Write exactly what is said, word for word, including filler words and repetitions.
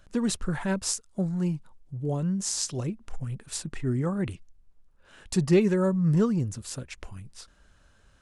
there was perhaps only one slight point of superiority. Today there are millions of such points.